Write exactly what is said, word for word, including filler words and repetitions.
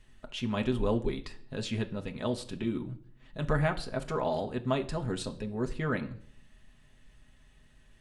She might as well wait, as she had nothing else to do, and perhaps, after all, it might tell her something worth hearing.